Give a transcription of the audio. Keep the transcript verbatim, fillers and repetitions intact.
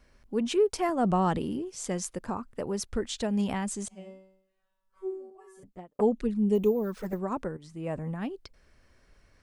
"Would you tell a body," says the cock that was perched on the ass's head, "who was it that opened the door for the robbers the other night?"